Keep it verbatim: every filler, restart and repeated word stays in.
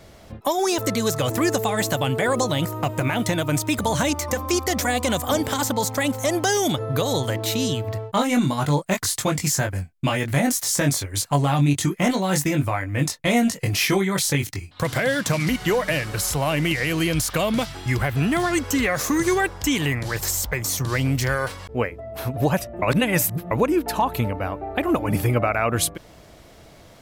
All we have to do is go through the forest of unbearable length, up the mountain of unspeakable height, defeat the dragon of impossible strength, and boom! Goal achieved. I am Model X twenty-seven. My advanced sensors allow me to analyze the environment and ensure your safety. Prepare to meet your end, slimy alien scum. You have no idea who you are dealing with, Space Ranger. Wait, what? What are you talking about? I don't know anything about outer space.